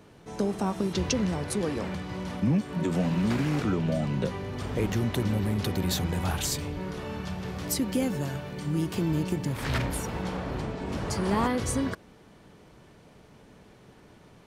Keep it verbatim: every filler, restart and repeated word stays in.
都发挥着重要作用。Nous devons nourrir le monde. È giunto il momento di risollevarsi. Together we can make a difference. To lives and